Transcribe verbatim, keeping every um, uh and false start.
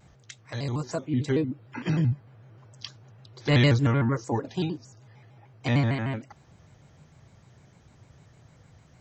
Hey, what's up, YouTube? Today is November fourteenth, and